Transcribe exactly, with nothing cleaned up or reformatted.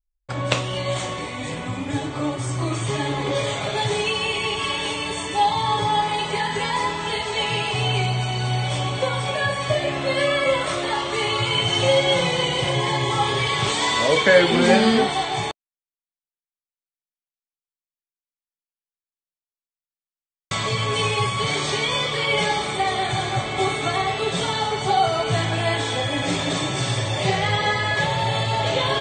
Okay, man.